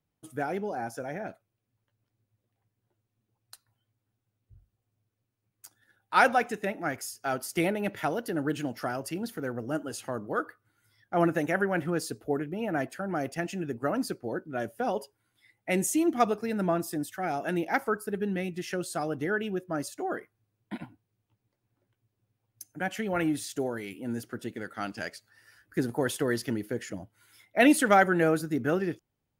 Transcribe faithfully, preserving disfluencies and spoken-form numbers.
valuable asset I have. I'd like to thank my outstanding appellate and original trial teams for their relentless hard work. I want to thank everyone who has supported me, and I turn my attention to the growing support that I've felt and seen publicly in the months since trial and the efforts that have been made to show solidarity with my story. I'm not sure you want to use story in this particular context because, of course, stories can be fictional. Any survivor knows that the ability to